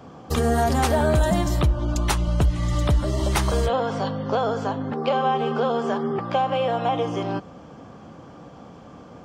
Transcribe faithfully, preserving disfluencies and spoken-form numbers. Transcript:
Closer, closer, your body closer, cover your medicine.